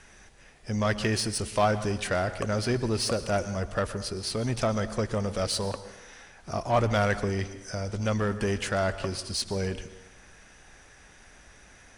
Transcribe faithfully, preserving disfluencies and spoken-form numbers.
In my case, it's a five-day track, and I was able to set that in my preferences. So anytime I click on a vessel, uh, automatically uh, the number of day track is displayed.